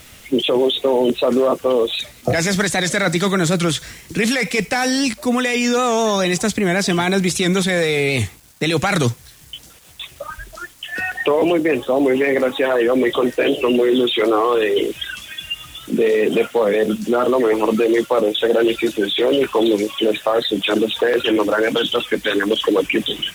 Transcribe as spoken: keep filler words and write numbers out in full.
Mucho gusto, un saludo a todos. Gracias por estar este ratico con nosotros. Rifle, ¿qué tal, cómo le ha ido en estas primeras semanas vistiéndose de, de leopardo? Todo muy bien, todo muy bien, gracias a Dios, muy contento, muy ilusionado de, de, de poder dar lo mejor de mí para esta gran institución y como lo estaba escuchando ustedes en los grandes retos que tenemos como equipo.